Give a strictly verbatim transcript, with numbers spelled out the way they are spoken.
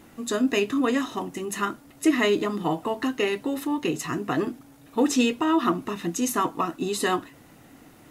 準備通過一項政策，即係任何國家嘅高科技產品，好似包含百分之十或以上